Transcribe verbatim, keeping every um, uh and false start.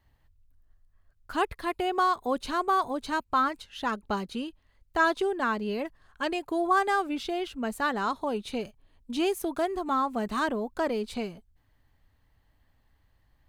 ખટખટેમાં ઓછામાં ઓછા પાંચ શાકભાજી, તાજું નારિયેળ અને ગોવાના વિશેષ મસાલા હોય છે જે સુગંધમાં વધારો કરે છે.